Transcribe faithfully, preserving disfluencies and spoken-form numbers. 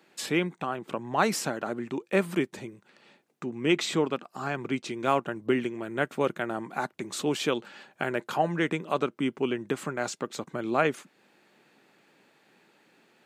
Same time, from my side, I will do everything to make sure that I am reaching out and building my network, and I'm acting social and accommodating other people in different aspects of my life.